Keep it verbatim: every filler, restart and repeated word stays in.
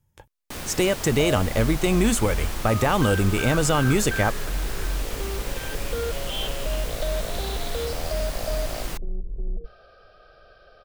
Stay up to date on everything newsworthy by downloading the Amazon Music app